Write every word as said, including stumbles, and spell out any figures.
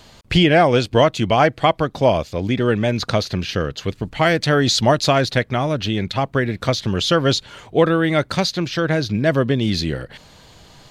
P and L is brought to you by Proper Cloth, a leader in men's custom shirts. With proprietary smart size technology and top-rated customer service, ordering a custom shirt has never been easier.